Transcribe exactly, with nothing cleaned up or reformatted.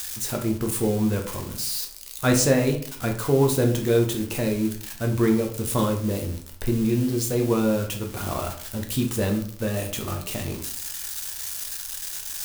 having performed their promise. I say, I caused them to go to the cave and bring up the five men, pinioned as they were to the bower, and keep them there till I came.